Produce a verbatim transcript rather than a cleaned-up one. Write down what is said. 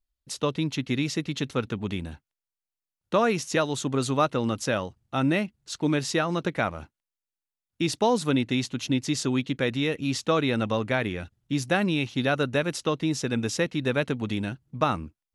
деветстотин четиридесет и четвърта година. То е изцяло с образователна цел, а не с комерциална такава. Използваните източници са Уикипедия и История на България, издание хиляда деветстотин седемдесет и девета година, Бан.